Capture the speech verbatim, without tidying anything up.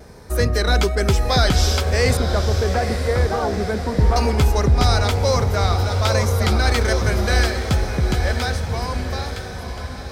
Ser enterrado pelos pais, é isso que a sociedade quer. Juventude, vamos nos formar, acorda, para ensinar e repreender. É mais bom.